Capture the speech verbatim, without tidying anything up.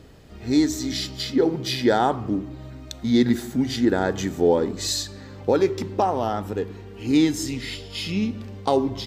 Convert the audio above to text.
Resisti ao diabo e ele fugirá de vós. Olha que palavra, resistir ao